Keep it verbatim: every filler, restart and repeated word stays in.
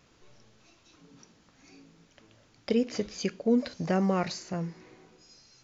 тридцать секунд до марса